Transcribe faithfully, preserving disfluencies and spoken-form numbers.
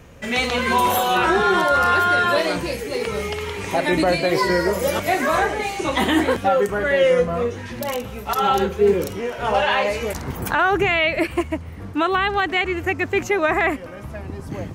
Many more. What's the wedding cake flavor? Happy birthday, sugar. Happy birthday, Grandma. Thank you. Thank you. What ice cream? Okay. Malai want Daddy to take a picture with her.